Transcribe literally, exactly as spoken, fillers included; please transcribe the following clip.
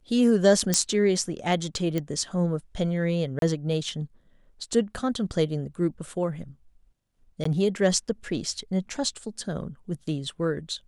He who thus mysteriously agitated this home of penury and resignation stood contemplating the group before him. Then he addressed the priest in a trustful tone with these words.